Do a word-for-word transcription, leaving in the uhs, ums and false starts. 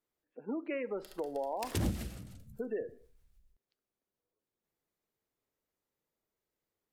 Who gave us the law? Who did?